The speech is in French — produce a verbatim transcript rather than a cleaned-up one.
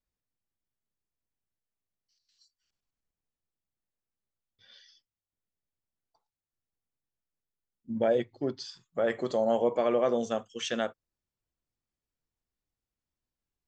Bah écoute, bah écoute, on en reparlera dans un prochain appel.